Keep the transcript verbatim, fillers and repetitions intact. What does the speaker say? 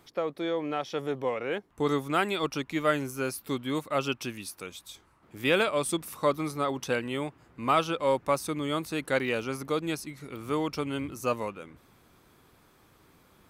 kształtują nasze wybory. Porównanie oczekiwań ze studiów a rzeczywistość. Wiele osób wchodząc na uczelnię marzy o pasjonującej karierze zgodnie z ich wyuczonym zawodem.